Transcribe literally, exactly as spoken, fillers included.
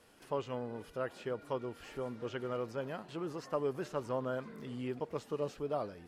Tworzą w trakcie obchodów świąt Bożego Narodzenia, żeby zostały wysadzone i po prostu rosły dalej.